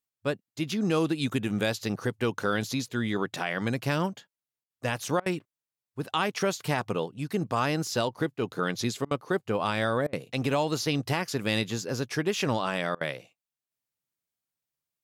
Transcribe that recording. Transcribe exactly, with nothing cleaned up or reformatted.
But did you know that you could invest in cryptocurrencies through your retirement account? That's right. With iTrust Capital, you can buy and sell cryptocurrencies from a crypto I R A and get all the same tax advantages as a traditional I R A.